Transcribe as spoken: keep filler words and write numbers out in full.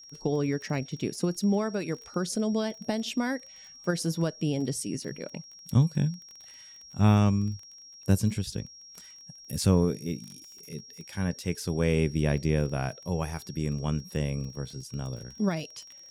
goal you're trying to do. So it's more about your personal benchmark versus what the indices are doing. Okay. Um, that's interesting. So it it, it kind of takes away the idea that, oh, I have to be in one thing versus another. Right.